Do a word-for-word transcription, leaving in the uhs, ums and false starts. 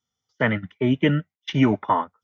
Seinen Keigen Geopark.